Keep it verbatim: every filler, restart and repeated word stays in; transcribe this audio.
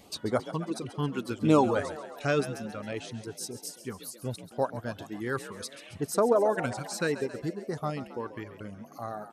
We got hundreds and hundreds of no way, thousands in donations. It's it's you know it's the most important event of the year for us. It's so well organised. I have to say that the people behind Board B of Doom are